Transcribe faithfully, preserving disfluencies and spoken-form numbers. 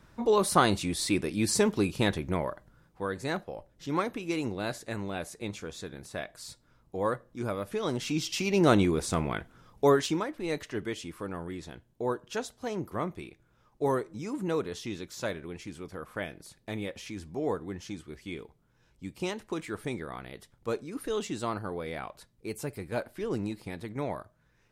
A couple of signs you see that you simply can't ignore. For example, she might be getting less and less interested in sex. Or you have a feeling she's cheating on you with someone. Or she might be extra bitchy for no reason. Or just plain grumpy. Or you've noticed she's excited when she's with her friends, and yet she's bored when she's with you. You can't put your finger on it, but you feel she's on her way out. It's like a gut feeling you can't ignore.